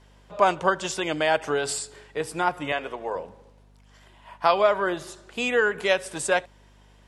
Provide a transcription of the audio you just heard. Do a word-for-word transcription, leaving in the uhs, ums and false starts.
on purchasing a mattress, it's not the end of the world. However, as Peter gets to Second